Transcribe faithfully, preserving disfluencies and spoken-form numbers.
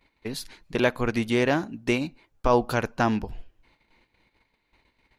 de la cordillera de Paucartambo.